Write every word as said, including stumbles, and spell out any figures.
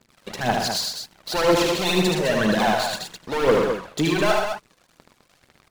tasks. So she came to him and asked, "Lord, do you not